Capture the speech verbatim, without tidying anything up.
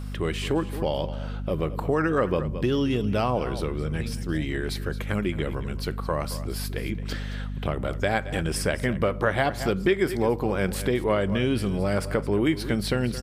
to a shortfall of a quarter of a billion dollars over the next three years for county governments across the state. We'll talk about that in a second, but perhaps the biggest local and statewide news in the last couple of weeks concerns